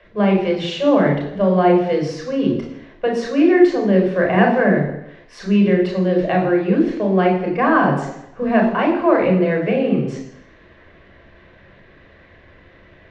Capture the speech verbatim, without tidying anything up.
Life is short, though life is sweet, but sweeter to live forever. Sweeter to live ever youthful like the gods, who have ichor in their veins.